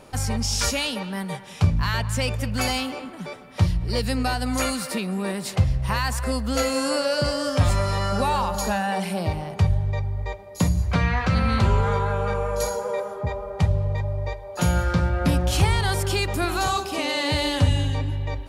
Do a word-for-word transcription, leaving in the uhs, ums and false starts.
In shame, and I take the blame. Living by them rules, Teen Witch, high school blues. Walk ahead. Mm-hmm. You can't us keep provoking.